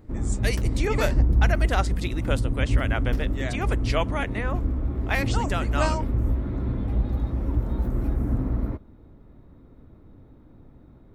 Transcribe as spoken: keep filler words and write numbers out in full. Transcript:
Hey, do you, you have know, a... I don't mean to ask a particularly personal question right now, Ben, but yeah. do you have a job right now? I actually no, don't know. Well,